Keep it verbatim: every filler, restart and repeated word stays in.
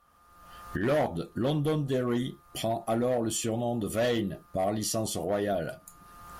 Lord Londonderry prend alors le surnom de Vane par licence royale.